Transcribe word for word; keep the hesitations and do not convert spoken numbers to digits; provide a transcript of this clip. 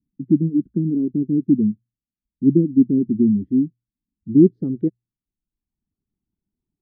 कितें उदकान रावता काय कितें? उदक दिताय तुगे म्हशी? दूद सामकें